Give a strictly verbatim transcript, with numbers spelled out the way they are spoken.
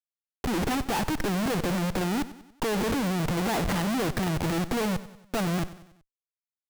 Thị giác đã thích ứng được với biến tính, cô có thể nhìn thấy đại khái biểu cảm của đối phương, vẻ mặt